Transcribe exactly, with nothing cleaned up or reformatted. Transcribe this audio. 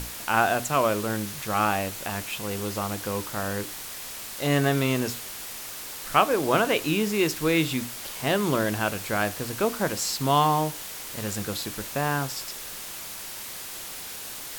I, that's how I learned to drive, actually, was on a go-kart. And, I mean, it's probably one of the easiest ways you can learn how to drive, because a go-kart is small, it doesn't go super fast.